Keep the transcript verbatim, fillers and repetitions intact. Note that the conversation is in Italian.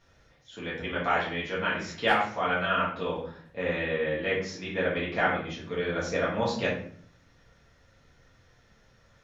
Sulle prime pagine dei giornali, schiaffo alla NATO, eh, l'ex leader americano, dice il Corriere della Sera, Mosca